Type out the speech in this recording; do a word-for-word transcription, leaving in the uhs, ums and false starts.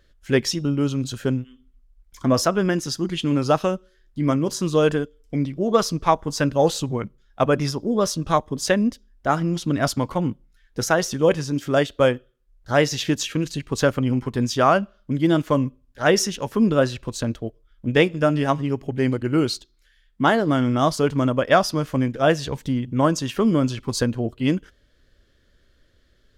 flexible Lösungen zu finden. Aber Supplements ist wirklich nur eine Sache, die man nutzen sollte, um die obersten paar Prozent rauszuholen. Aber diese obersten paar Prozent, dahin muss man erstmal kommen. Das heißt, die Leute sind vielleicht bei dreißig, vierzig, fünfzig Prozent von ihrem Potenzial und gehen dann von dreißig auf fünfunddreißig Prozent hoch und denken dann, die haben ihre Probleme gelöst. Meiner Meinung nach sollte man aber erstmal von den dreißig auf die neunzig, fünfundneunzig Prozent hochgehen